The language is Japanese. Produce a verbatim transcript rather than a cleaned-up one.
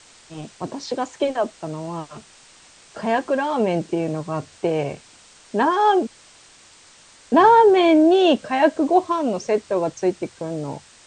私が好きだったのはかやくラーメンっていうのがあって、ラー、ラーメンにかやくご飯のセットがついてくるの。